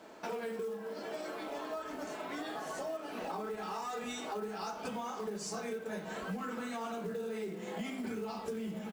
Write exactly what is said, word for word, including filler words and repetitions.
அவருடைய ஆவி, அவருடைய ஆத்மா, அவருடைய சரீரத்தை முழுமையான விடுதலை இன்று ராத்திரி